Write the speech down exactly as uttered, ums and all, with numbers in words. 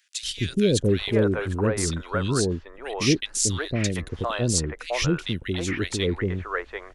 To hear those graves and reverence in yours, rich in scientific honesty, patiently reiterating